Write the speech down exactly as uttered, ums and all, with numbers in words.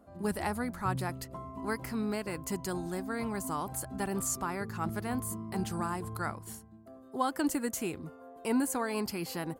With every project, we're committed to delivering results that inspire confidence and drive growth. Welcome to the team. In this orientation,